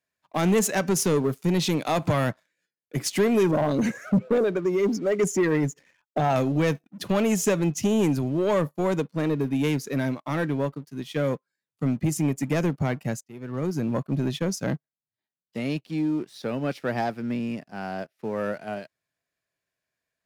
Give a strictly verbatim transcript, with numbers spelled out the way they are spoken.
On this episode, we're finishing up our extremely long Planet of the Apes mega series uh, with twenty seventeen's War for the Planet of the Apes, and I'm honored to welcome to the show from Piecing It Together podcast, David Rosen. Welcome to the show, sir. Thank you so much for having me uh, for uh,